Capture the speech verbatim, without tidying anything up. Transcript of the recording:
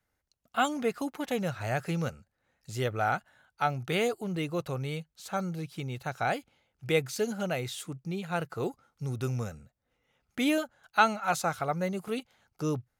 आं बेखौ फोथायनो हायाखैमोन जेब्ला आं बे उन्दै गथ'नि सानरिखिनि थाखाय बेंकजों होनाय सुतनि हारखौ नुदोंमोन। बेयो आं आसा खालामनायनिख्रुइ गोबां।